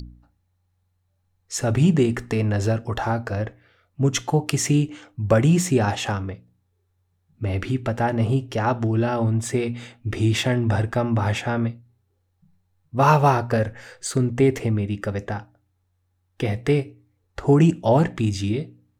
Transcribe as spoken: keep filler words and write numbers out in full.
सभी देखते नजर उठाकर मुझको किसी बड़ी सी आशा में। मैं भी पता नहीं क्या बोला उनसे भीषण भरकम भाषा में। वाह वाह कर सुनते थे मेरी कविता, कहते थोड़ी और पीजिए,